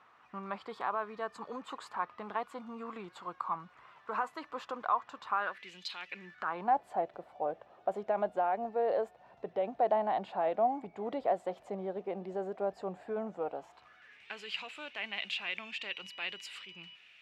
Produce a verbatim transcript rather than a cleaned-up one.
Nun möchte ich aber wieder zum Umzugstag, den dreizehnten Juli, zurückkommen. Du hast dich bestimmt auch total auf diesen Tag in deiner Zeit gefreut. Was ich damit sagen will, ist, bedenk bei deiner Entscheidung, wie du dich als sechzehnjährige in dieser Situation fühlen würdest. Also ich hoffe, deine Entscheidung stellt uns beide zufrieden.